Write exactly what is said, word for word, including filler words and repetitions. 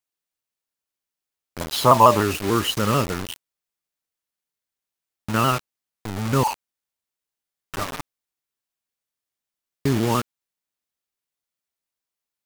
and some others worse than others. Not, no. You want